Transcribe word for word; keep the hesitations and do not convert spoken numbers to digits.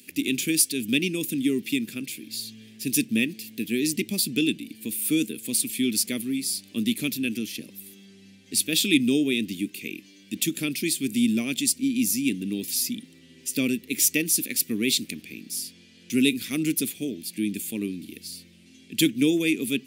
the interest of many Northern European countries, since it meant that there is the possibility for further fossil fuel discoveries on the continental shelf. Especially Norway and the U K, the two countries with the largest E E Z in the North Sea, started extensive exploration campaigns, drilling hundreds of holes during the following years. It took Norway over